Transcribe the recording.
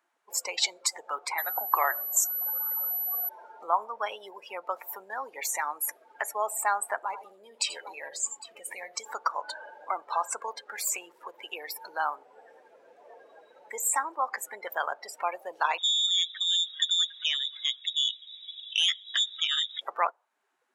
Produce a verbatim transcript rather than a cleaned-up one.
station to the Botanical Gardens. Along the way, you will hear both familiar sounds as well as sounds that might be new to your ears because they are difficult or impossible to perceive with the ears alone. This sound walk has been developed as part of the light are brought